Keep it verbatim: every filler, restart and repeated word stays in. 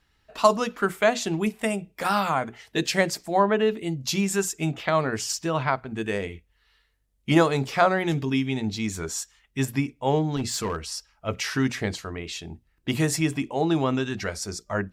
public profession, we thank God that transformative in Jesus encounters still happen today. You know, encountering and believing in Jesus is the only source of true transformation because he is the only one that addresses our